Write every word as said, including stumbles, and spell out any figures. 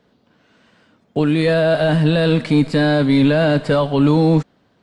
قل يا أهل الكتاب لا تغلوا